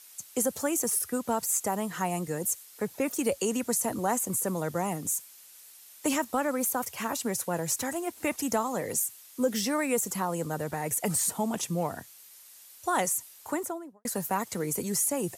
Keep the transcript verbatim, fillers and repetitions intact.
is a place to scoop up stunning high-end goods for fifty to eighty percent less than similar brands. They have buttery soft cashmere sweaters starting at fifty dollars, luxurious Italian leather bags, and so much more. Plus, Quince only works with factories that use safe,